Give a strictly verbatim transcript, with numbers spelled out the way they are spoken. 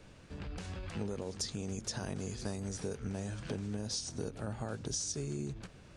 little teeny tiny things that may have been missed that are hard to see.